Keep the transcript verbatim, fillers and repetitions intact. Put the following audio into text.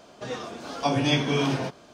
अभिनयको